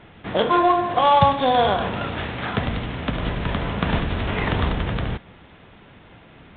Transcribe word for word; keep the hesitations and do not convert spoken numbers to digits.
Everyone order!